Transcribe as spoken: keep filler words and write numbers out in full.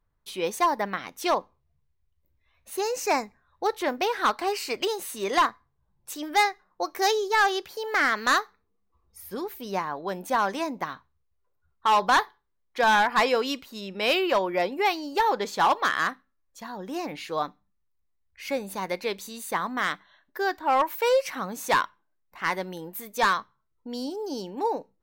学校的马厩。先生，我准备好开始练习了，请问我可以要一匹马吗？苏菲亚问教练道。好吧，这儿还有一匹没有人愿意要的小马，教练说。剩下的这匹小马个头非常小，它的名字叫迷你木。